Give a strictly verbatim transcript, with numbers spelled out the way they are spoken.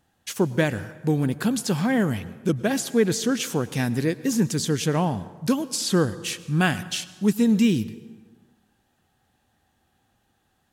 for better. But when it comes to hiring, the best way to search for a candidate isn't to search at all. Don't search, match with Indeed.